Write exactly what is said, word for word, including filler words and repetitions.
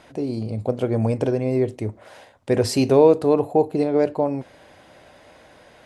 y encuentro que es muy entretenido y divertido. Pero sí, todo, todos los juegos que tienen que ver con